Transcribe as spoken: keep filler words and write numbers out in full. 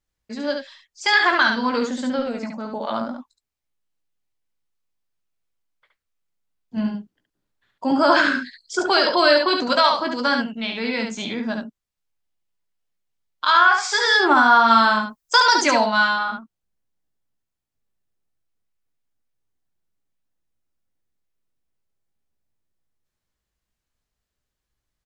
就是现在还蛮多留学生都已经回国了的。嗯，功课是会会会读到会读到哪个月几月份啊？是吗？这么久吗？